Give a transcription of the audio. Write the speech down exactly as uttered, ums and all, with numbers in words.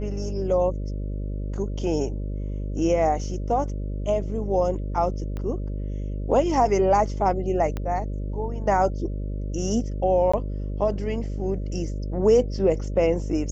really loved cooking. Yeah, she taught everyone how to cook. When you have a large family like that, going out to eat or ordering food is way too expensive.